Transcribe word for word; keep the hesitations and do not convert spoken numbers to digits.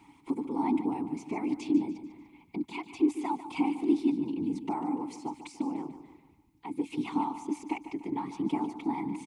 for the blind worm was very timid, and kept himself carefully hidden in his burrow of soft soil, as if he half suspected the nightingale's plans.